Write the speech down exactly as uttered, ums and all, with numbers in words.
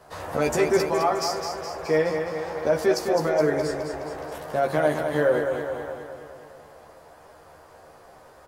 I'm going to take this box, okay, that fits four batteries. Now can I hear it?